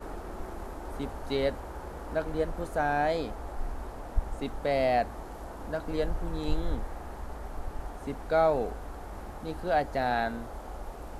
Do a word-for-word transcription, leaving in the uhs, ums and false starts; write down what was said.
สิบเจ็ดนักเรียนผู้ชายสิบแปดนักเรียนผู้หญิงสิบเก้านี่คืออาจารย์